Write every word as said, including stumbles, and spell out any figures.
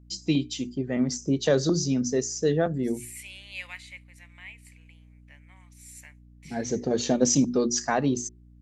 Stitch, que vem um Stitch azulzinho, não sei se você já viu. Sim, eu achei a coisa mais linda, nossa. Mas eu tô achando, assim, todos caríssimos.